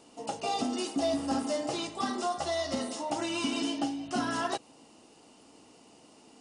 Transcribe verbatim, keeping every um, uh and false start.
Qué tristeza sentí cuando te descubrí.